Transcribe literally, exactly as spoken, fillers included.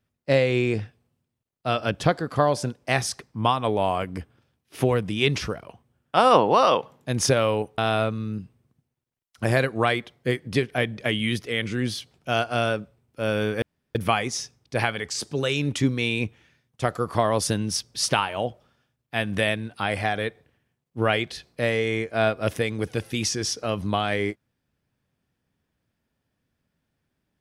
a a, a Tucker Carlson-esque monologue for the intro. Oh, whoa. And so um, I had it right. It did, I, I used Andrew's uh, uh, uh, advice to have it explain to me Tucker Carlson's style. And then I had it write a, uh, a thing with the thesis of my